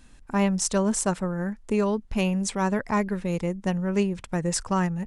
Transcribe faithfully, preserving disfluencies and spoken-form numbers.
I am still a sufferer, the old pains rather aggravated than relieved by this climate.